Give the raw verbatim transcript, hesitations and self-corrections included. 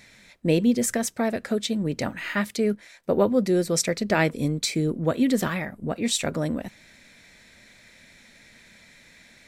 Maybe discuss private coaching. We don't have to, but what we'll do is we'll start to dive into what you desire, what you're struggling with.